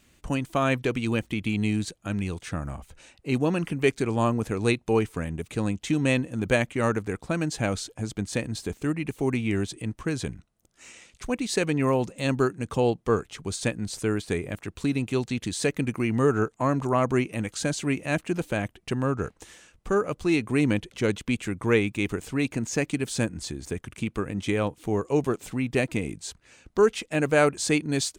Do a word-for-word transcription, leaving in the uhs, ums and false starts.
point five W F D D News, I'm Neil Charnoff. A woman convicted along with her late boyfriend of killing two men in the backyard of their Clemens house has been sentenced to thirty to forty years in prison. twenty-seven-year-old Amber Nicole Birch was sentenced Thursday after pleading guilty to second-degree murder, armed robbery, and accessory after the fact to murder. Per a plea agreement, Judge Beecher Gray gave her three consecutive sentences that could keep her in jail for over three decades. Birch, an avowed Satanist,